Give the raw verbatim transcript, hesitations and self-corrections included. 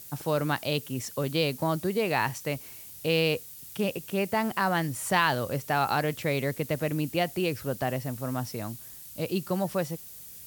forma X o Y. Cuando tú llegaste, eh, ¿qué, qué tan avanzado estaba AutoTrader que te permitía a ti explotar esa información? Eh, ¿Y cómo fue ese?